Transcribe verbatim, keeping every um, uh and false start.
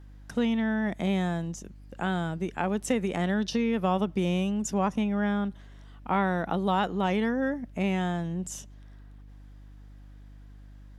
cleaner, and uh, the I would say the energy of all the beings walking around are a lot lighter, and